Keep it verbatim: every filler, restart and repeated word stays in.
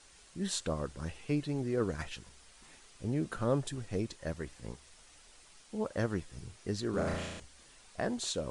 You start by hating the irrational, and you come to hate everything. For everything is irrational, and so